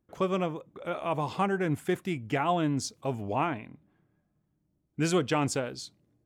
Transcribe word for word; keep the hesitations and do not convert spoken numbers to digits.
equivalent of, of one hundred fifty gallons of wine. This is what John says.